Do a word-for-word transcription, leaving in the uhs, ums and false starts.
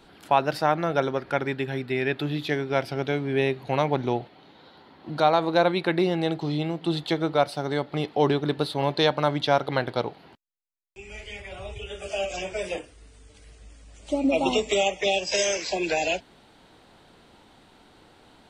Father ਸਾਹਿਬ ਨਾਲ ਗੱਲਬਾਤ ਕਰਦੇ ਦਿਖਾਈ ਦੇ ਰਹੇ। ਤੁਸੀਂ ਚੈੱਕ ਕਰ ਸਕਦੇ ਹੋ ਵਿਵੇਕ ਹੋਣਾ ਵੱਲੋਂ ਗਾਲਾਂ ਵਗੈਰਾ ਵੀ ਕੱਢੀ ਜਾਂਦੀਆਂ ਨੇ ਖੁਸ਼ੀ ਨੂੰ। ਤੁਸੀਂ ਚੈੱਕ ਕਰ ਸਕਦੇ ਹੋ, ਆਪਣੀ ਆਡੀਓ ਕਲਿੱਪ ਸੁਣੋ ਤੇ ਆਪਣਾ ਵਿਚਾਰ ਕਮੈਂਟ ਕਰੋ। अब तो प्यार प्यार से समझा रहा